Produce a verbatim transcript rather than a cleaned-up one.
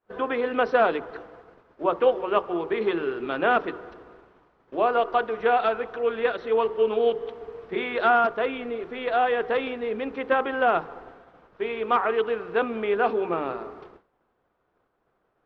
به المسالك وتغلق به المنافذ. ولقد جاء ذكر اليأس والقنوط في آتين في آيتين من كتاب الله في معرض الذم لهما.